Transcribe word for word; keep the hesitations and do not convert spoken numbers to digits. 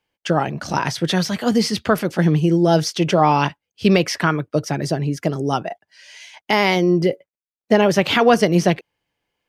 drawing class, which I was like, oh, this is perfect for him. He loves to draw. He makes comic books on his own. He's going to love it. And then I was like, how was it? And he's like,